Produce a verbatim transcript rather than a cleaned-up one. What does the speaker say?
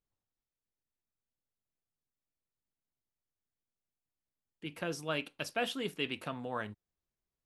Because like especially if they become more